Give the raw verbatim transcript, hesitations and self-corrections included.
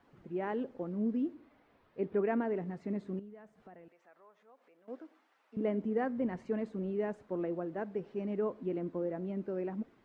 industrial, o N U D I, el Programa de las Naciones Unidas para el Desarrollo, P N U D, y la Entidad de Naciones Unidas por la Igualdad de Género y el Empoderamiento de las Mujeres.